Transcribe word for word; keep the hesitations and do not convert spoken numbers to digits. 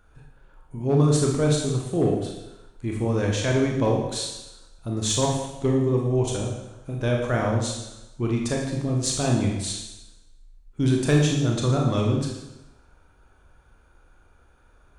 were almost abreast of the fort before their shadowy bulks and the soft gurgle of water at their prows were detected by the Spaniards, whose attention until that moment